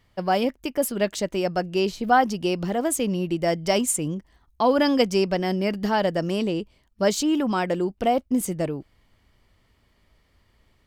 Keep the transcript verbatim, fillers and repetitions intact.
ವೈಯಕ್ತಿಕ ಸುರಕ್ಷತೆಯ ಬಗ್ಗೆ ಶಿವಾಜಿಗೆ ಭರವಸೆ ನೀಡಿದ ಜೈ ಸಿಂಗ್, ಔರಂಗಜೇಬನ ನಿರ್ಧಾರದ ಮೇಲೆ ವಶೀಲು ಮಾಡಲು ಪ್ರಯತ್ನಿಸಿದರು.